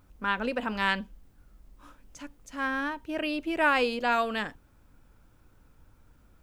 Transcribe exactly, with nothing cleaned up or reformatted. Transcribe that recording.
มาก็รีบไปทำงานชักช้าพี่รีพี่ไรเราน่ะ